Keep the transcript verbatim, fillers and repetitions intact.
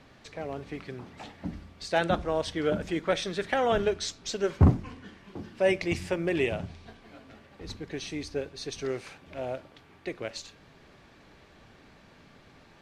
Caroline, if you can stand up and I'll ask you a, a few questions. If Caroline looks sort of vaguely familiar, it's because she's the, the sister of uh, Dick West.